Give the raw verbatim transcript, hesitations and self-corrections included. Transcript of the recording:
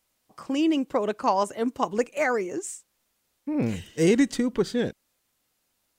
cleaning protocols in public areas. Hmm. eighty-two percent.